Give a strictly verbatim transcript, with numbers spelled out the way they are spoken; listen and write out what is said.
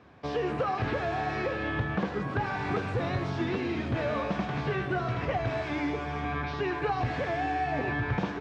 She's okay, let's pretend she's ill. She's okay, she's okay.